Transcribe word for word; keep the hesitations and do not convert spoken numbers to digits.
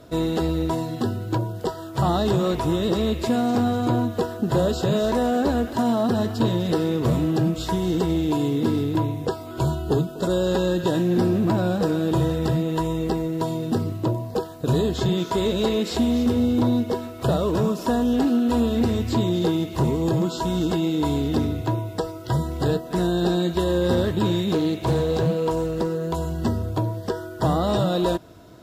अयोध्येच्या दशरथाचे वंशी पुत्र जन्मले ऋषिकेशी कौसल्येची खुशी रत्नजडित